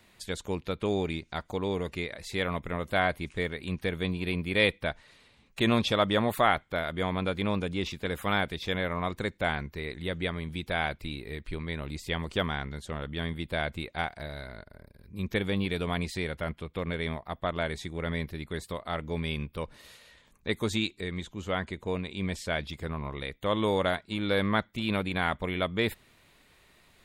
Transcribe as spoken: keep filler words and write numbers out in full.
ascoltatori, a coloro che si erano prenotati per intervenire in diretta, che non ce l'abbiamo fatta. Abbiamo mandato in onda dieci telefonate, ce n'erano altrettante, li abbiamo invitati, eh, più o meno li stiamo chiamando, insomma li abbiamo invitati a eh, intervenire domani sera, tanto torneremo a parlare sicuramente di questo argomento. E così eh, mi scuso anche con i messaggi che non ho letto. Allora, il Mattino di Napoli, la beffa